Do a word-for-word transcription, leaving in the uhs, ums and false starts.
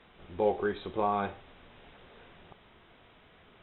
bulk resupply.